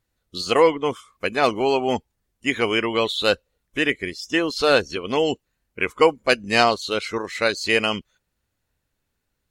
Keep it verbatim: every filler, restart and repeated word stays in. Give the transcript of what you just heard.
Вздрогнув, поднял голову, тихо выругался, перекрестился, зевнул, рывком поднялся, шурша сеном,